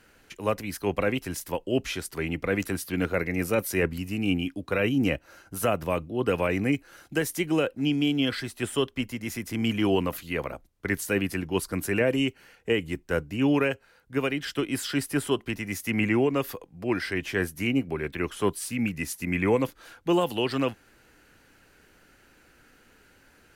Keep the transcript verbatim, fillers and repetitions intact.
латвийского правительства, общества и неправительственных организаций и объединений Украине за два года войны достигла не менее шестьсот пятьдесят миллионов евро. Представитель госканцелярии Эгита Диуре говорит, что из шестисот пятидесяти миллионов большая часть денег, более трехсот семидесяти миллионов, была вложена в